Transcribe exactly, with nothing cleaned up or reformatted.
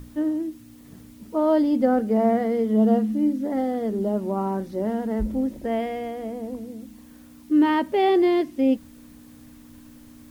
Folie d'orgueil, je refusais le voir, je repoussais. Ma peine c'est